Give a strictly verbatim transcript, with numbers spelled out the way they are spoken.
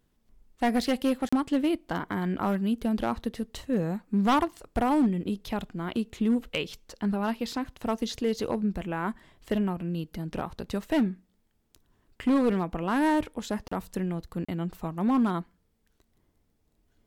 Það er kannski ekki eitthvað sem allir vita en árið nítján hundruð áttatíu og tvö varð bráðnun í kjarna í Kljúf eitt en það var ekki sagt frá því slysi opinberlega fyrir árið nítján hundruð áttatíu og fimm. Kljúfurinn var bara lagaður og settur aftur í notkun innan fárra mánaða.